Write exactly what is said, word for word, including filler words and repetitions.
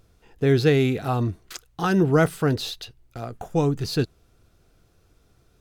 There's a um, unreferenced uh, quote that says,